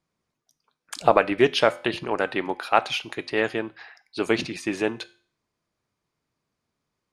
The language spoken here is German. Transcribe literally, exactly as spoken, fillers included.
Aber die wirtschaftlichen oder demokratischen Kriterien, so wichtig sie sind,